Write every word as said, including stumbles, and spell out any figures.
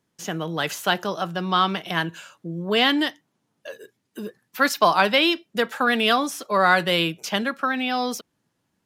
understand the life cycle of the mom and when, uh, first of all, are they, they're perennials or are they tender perennials?